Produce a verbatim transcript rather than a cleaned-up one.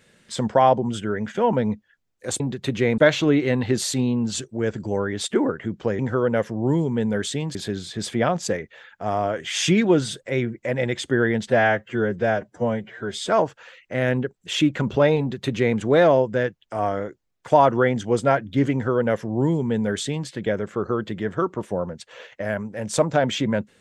some problems during filming to James, especially in his scenes with Gloria Stewart, who played her enough room in their scenes, his his fiance. Uh, she was a an inexperienced actor at that point herself, and she complained to James Whale that uh, Claude Rains was not giving her enough room in their scenes together for her to give her performance. And, and sometimes she meant